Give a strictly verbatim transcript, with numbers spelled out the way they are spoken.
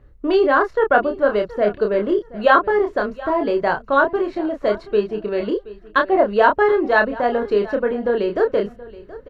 మీ రాష్ట్ర ప్రభుత్వ వెబ్సైట్కు వెళ్లి వ్యాపార సంస్థ లేదా కార్పొరేషన్ల సెర్చ్ పేజీకి వెళ్లి అక్కడ వ్యాపారం జాబితాలో చేర్చబడిందో లేదో తెలుసుకోండి.